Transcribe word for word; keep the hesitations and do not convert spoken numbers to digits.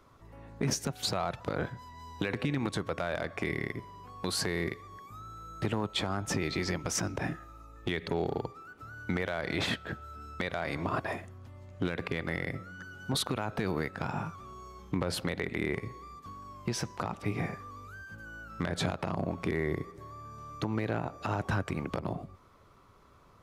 इस तफसार पर लड़की ने मुझे बताया कि उसे दिलो चांद से ये चीज़ें पसंद हैं। ये तो मेरा इश्क मेरा ईमान है। लड़के ने मुस्कुराते हुए कहा, बस मेरे लिए ये सब काफ़ी है। मैं चाहता हूँ कि तुम मेरा आधा दीन बनो।